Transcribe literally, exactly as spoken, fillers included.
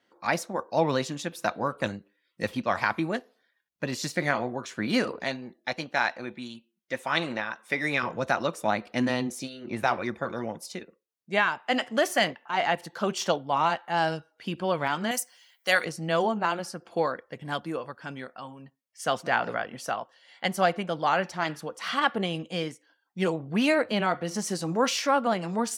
I support all relationships that work and that people are happy with, but it's just figuring out what works for you. And I think that it would be defining that, figuring out what that looks like, and then seeing, is that what your partner wants too? Yeah. And listen, I, I've coached a lot of people around this. There is no amount of support that can help you overcome your own self-doubt about yourself. And so I think a lot of times what's happening is, you know, we're in our businesses and we're struggling and we're